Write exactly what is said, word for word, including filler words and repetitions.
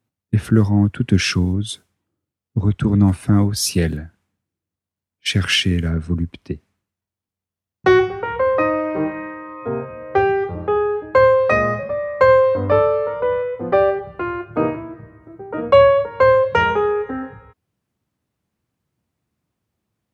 effleurant toute chose, retourne enfin au ciel, chercher la volupté.